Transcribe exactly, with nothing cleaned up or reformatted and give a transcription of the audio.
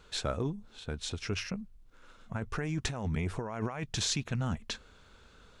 "So," said Sir Tristram, "I pray you tell me, for I ride to seek a knight."